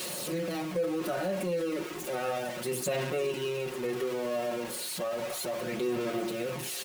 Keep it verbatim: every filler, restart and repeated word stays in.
ये टाइम पे वो था ना कि जिस टाइम पे ये प्लेटो और सॉक्रेटिस दोनों थे